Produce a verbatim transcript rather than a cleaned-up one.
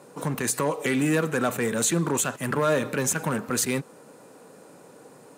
Contestó el líder de la Federación Rusa en rueda de prensa con el presidente